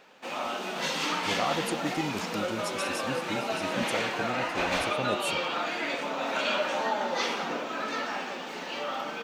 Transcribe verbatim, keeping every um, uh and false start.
Gerade zu Beginn des Studiums ist es wichtig, sich mit seinen Kommilitonen zu vernetzen.